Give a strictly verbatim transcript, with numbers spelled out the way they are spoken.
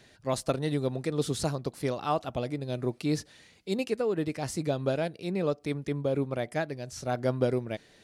rosternya juga mungkin lu susah untuk fill out, apalagi dengan rookies. Ini kita udah dikasih gambaran, ini loh tim-tim baru mereka dengan seragam baru mereka.